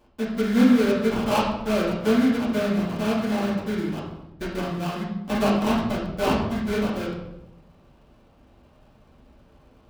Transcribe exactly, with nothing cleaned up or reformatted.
It's the media that this talk says, when you spend the talking on the city, it's on nine, on the constant self-business.